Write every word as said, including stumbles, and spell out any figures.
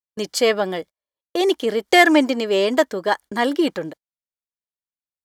നിക്ഷേപങ്ങൾ എനിക്ക് റിട്ടയർമെൻറിന് വേണ്ട തുക നൽകിയിട്ടുണ്ട്.